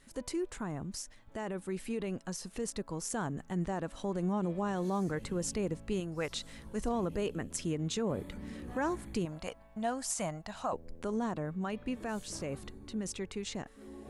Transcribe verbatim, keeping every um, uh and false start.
The two triumphs, that of refuting a sophistical son and that of holding on a while longer to a state of being which, with all abatements, he enjoyed, Ralph deemed it no sin to hope the latter might be vouchsafed to Mister Touchet.